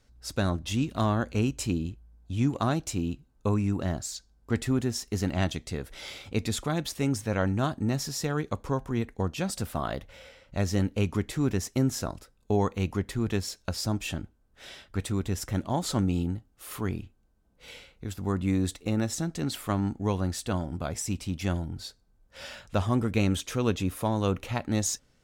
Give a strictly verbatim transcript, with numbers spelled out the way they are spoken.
spelled G R A T U I T O U S. Gratuitous is an adjective. It describes things that are not necessary, appropriate, or justified, as in a gratuitous insult or a gratuitous assumption. Gratuitous can also mean free. Here's the word used in a sentence from Rolling Stone by C T Jones. The Hunger Games trilogy followed Katniss